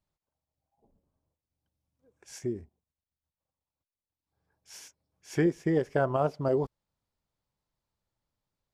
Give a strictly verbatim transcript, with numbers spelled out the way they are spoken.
Sí, S- sí, sí, es que además me gusta.